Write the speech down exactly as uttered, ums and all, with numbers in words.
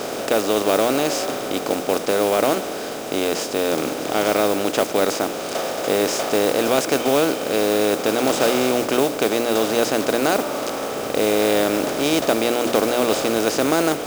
dos varones y con portero varón, y este, ha agarrado mucha fuerza. Este, el básquetbol, eh, tenemos ahí un club que viene dos días a entrenar, eh, y también un torneo los fines de semana.